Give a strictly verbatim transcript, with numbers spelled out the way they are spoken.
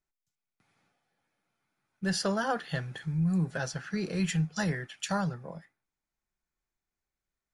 This allowed him to move as a free agent player to Charleroi.